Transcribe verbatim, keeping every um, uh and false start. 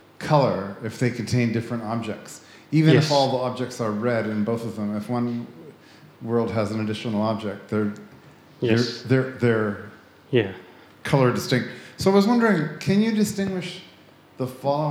color if they contain different objects. Even yes. if all the objects are red in both of them, if one world has an additional object, they're yes. they're they're, they're yeah. color distinct. So I was wondering, can you distinguish the following